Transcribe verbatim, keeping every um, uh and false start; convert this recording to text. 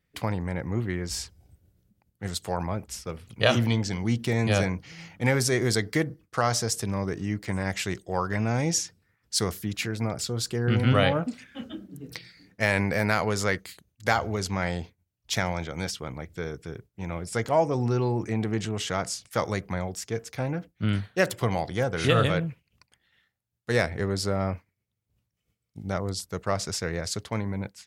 twenty minute movie is, it was four months of yeah. evenings and weekends. Yeah. And, and it was, it was a good process to know that you can actually organize. So a feature is not so scary mm-hmm. anymore. Right. And, and that was like, that was my challenge on this one. Like the, the, you know, it's like all the little individual shots felt like my old skits kind of. Mm. You have to put them all together. Sure. But, but yeah, it was, uh, that was the process there. Yeah. So twenty minutes.